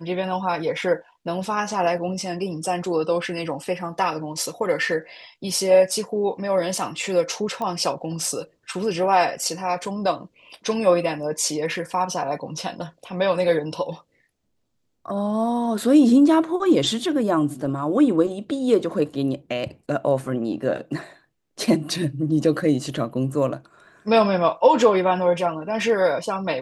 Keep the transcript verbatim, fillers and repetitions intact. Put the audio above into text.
这边的话也是能发下来工签给你赞助的都是那种非常大的公司，或者是一些几乎没有人想去的初创小公司。除此之外，其他中等中游一点的企业是发不下来工签的，他没有那个人头。哦，所以新加坡也是这个样子的吗？我以为一毕业就会给你哎呃 offer 你一个签证，你就可以去找工作了。没有没有没有，欧洲一般都是这样的，但是像美